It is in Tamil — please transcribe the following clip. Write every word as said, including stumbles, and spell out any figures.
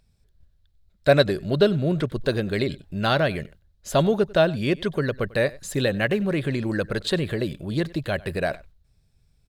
தனது முதல் மூன்று புத்தகங்களில், நாராயண் சமூகத்தால் ஏற்றுக்கொள்ளப்பட்ட சில நடைமுறைகளில் உள்ள பிரச்சினைகளை உயர்த்திக் காட்டுகிறார்.